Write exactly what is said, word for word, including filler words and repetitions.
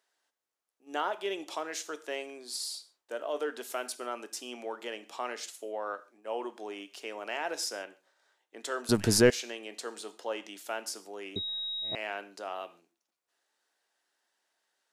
not getting punished for things that other defensemen on the team were getting punished for, notably Calen Addison, in terms of positioning, in terms of play defensively, and um,